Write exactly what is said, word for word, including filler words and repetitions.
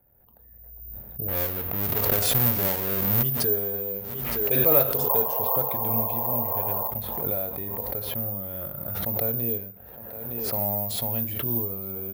La, la téléportation, genre euh, limite, euh, limite peut-être pas la tor- euh, je pense pas que de mon vivant je verrai la, trans- la téléportation euh, instantanée euh, sans, sans rien du tout. Euh,